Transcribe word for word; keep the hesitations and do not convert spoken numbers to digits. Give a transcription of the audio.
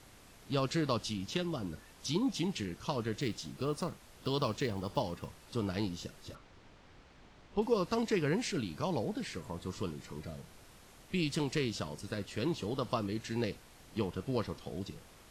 要知道几千万呢，仅仅只靠着这几个字儿得到这样的报酬就难以想象。不过当这个人是李高楼的时候就顺理成章了，毕竟这小子在全球的范围之内有着多少仇家，